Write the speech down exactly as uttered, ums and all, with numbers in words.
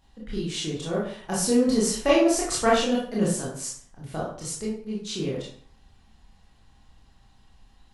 The pea shooter assumed his famous expression of innocence and felt distinctly cheered.